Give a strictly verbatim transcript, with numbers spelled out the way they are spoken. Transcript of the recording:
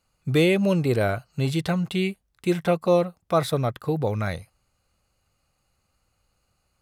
बे मन्दिरा नैजिथामथि तीर्थंकर पार्श्वनाथखौ बावनाय।